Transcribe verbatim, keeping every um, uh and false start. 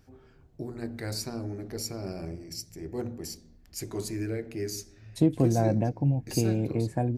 Una casa, una casa, este, bueno, pues se considera que es, Sí, que pues es, la eh, verdad como que exacto, es algo